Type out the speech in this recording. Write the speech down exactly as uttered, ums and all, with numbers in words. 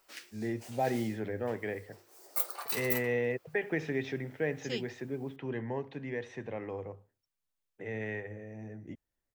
le varie isole, no, greche. E per questo che c'è un'influenza di Sì, queste due culture molto diverse tra loro. E